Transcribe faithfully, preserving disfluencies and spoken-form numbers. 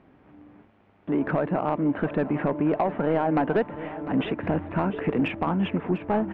Heute Abend trifft der B V B auf Real Madrid. Ein Schicksalstag für den spanischen Fußball.